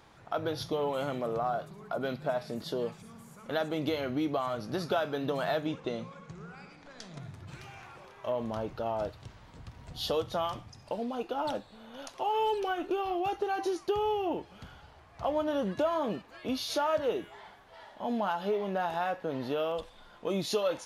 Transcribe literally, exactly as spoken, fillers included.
I've been scoring with him a lot. I've been passing too. And I've been getting rebounds. This guy been doing everything. Oh my god. Showtime. Oh my god. Oh my god. What did I just do? I wanted to dunk. He shot it. Oh my, I hate when that happens, yo. When you so excited.